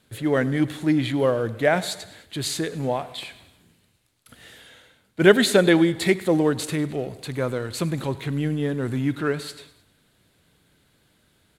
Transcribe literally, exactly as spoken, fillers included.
If you are new, please, you are our guest. Just sit and watch. But every Sunday we take the Lord's table together. It's something called communion or the Eucharist.